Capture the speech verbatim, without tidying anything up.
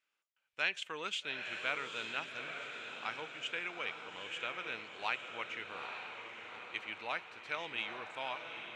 Thanks for listening to Better Than Nothing. I hope you stayed awake for most of it and liked what you heard. If you'd like to tell me your thought